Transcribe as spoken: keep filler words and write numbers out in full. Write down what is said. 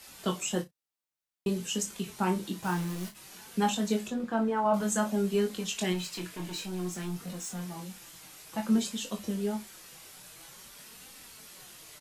To przeddzień wszystkich pań i panów. Nasza dziewczynka miałaby zatem wielkie szczęście, gdyby się nią zainteresował. Tak myślisz, Otylio?